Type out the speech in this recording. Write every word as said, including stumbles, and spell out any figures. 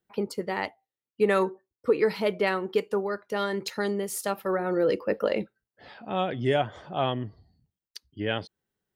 into that, you know, put your head down, get the work done, turn this stuff around really quickly? Uh, yeah, um, yeah.